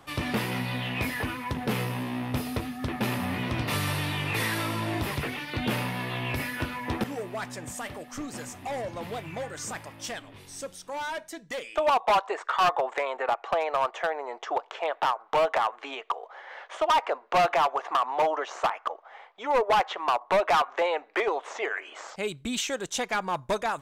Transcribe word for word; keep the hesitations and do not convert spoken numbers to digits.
Watching Cycle Cruises all on one motorcycle channel. Subscribe today. So I bought this cargo van that I plan on turning into a camp out bug out vehicle so I can bug out with my motorcycle. You are watching my bug out van build series. Hey, be sure to check out my bug out